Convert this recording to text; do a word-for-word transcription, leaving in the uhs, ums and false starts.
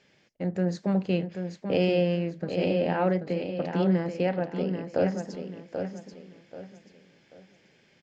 Entonces, como que, Entonces, como que, eh, no sé, eh, ábrete, eh, cortina, ábrete, ciérrate, cortina, todas estas, ciérrate, todas estas.